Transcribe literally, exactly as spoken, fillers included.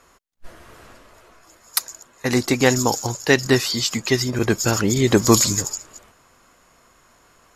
Elle est également en tête d'affiche du Casino de Paris et de Bobino.